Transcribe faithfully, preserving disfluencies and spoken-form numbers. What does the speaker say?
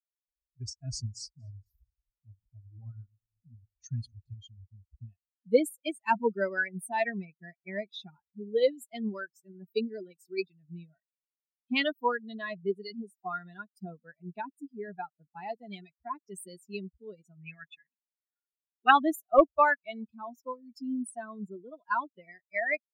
this essence of, of, of water you know, transportation within a plant. This is apple grower and cider maker Eric Schott, who lives and works in the Finger Lakes region of New York. Hannah Forden and I visited his farm in October and got to hear about the biodynamic practices he employs on the orchard. While this oak bark and cowskull routine sounds a little out there, Eric